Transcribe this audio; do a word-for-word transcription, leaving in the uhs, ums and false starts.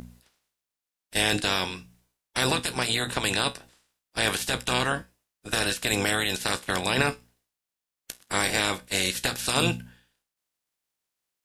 And um, I looked at my year coming up. I have a stepdaughter that is getting married in South Carolina. I have a stepson